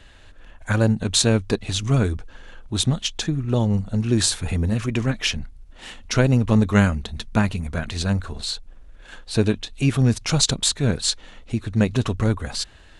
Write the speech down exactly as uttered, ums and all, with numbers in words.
Alan observed that his robe was much too long and loose for him in every direction, trailing upon the ground and bagging about his ankles, so that even with trussed-up skirts he could make little progress.